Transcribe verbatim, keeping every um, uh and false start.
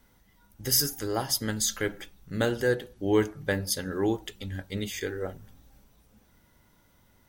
This is the last manuscript Mildred Worth Benson wrote in her initial run.